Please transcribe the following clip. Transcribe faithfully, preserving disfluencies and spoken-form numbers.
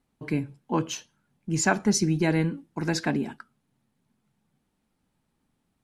luke, hots, gizarte zibilaren ordezkariak.